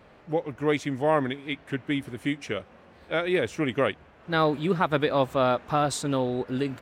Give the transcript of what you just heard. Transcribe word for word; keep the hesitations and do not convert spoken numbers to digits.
what a great environment it, it could be for the future. Uh, yeah, it's really great. Now, you have a bit of a personal link